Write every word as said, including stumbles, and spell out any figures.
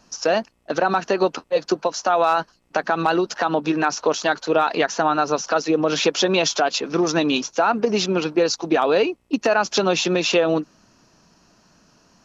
W ramach tego projektu powstała taka malutka mobilna skocznia, która, jak sama nazwa wskazuje, może się przemieszczać w różne miejsca. Byliśmy już w Bielsku Białej i teraz przenosimy się